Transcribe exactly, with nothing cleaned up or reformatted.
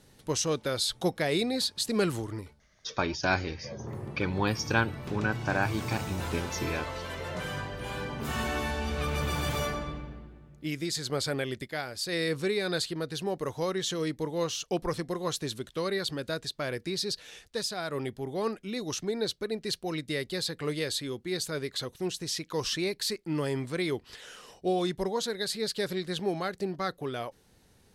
ποσότητας κοκαίνης στη Μελβούρνη. Los paisajes que muestran una trágica intensidad. Οι ειδήσεις μας αναλυτικά. Σε ευρύ ανασχηματισμό προχώρησε ο, υπουργός, ο πρωθυπουργός της Βικτόριας μετά τις παραιτήσεις τεσσάρων υπουργών λίγους μήνες πριν τις πολιτιακές εκλογές, οι οποίες θα διεξαχθούν στις είκοσι έξι Νοεμβρίου. Ο Υπουργός Εργασίας και Αθλητισμού Μάρτιν Μπάκουλα